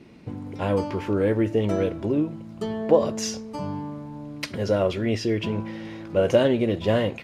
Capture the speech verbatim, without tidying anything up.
I would prefer everything red blue, but as I was researching, by the time you get a giant